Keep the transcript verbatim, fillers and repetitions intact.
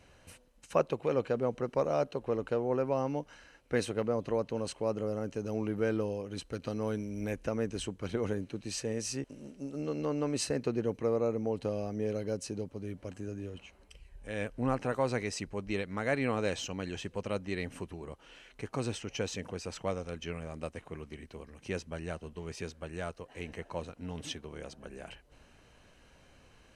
Fatto quello che abbiamo preparato, quello che volevamo, penso che abbiamo trovato una squadra veramente da un livello rispetto a noi nettamente superiore in tutti i sensi. Non, non, non mi sento di rimproverare molto ai miei ragazzi dopo la partita di oggi. Eh, un'altra cosa che si può dire, magari non adesso, meglio si potrà dire in futuro, che cosa è successo in questa squadra tra il girone d'andata e quello di ritorno? Chi ha sbagliato, dove si è sbagliato e in che cosa non si doveva sbagliare?